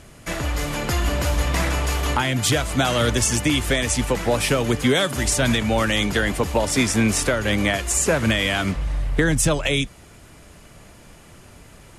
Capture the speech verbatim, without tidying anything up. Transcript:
I am Jeff Meller. This is the Fantasy Football Show with you every Sunday morning during football season starting at seven a.m. here until eight.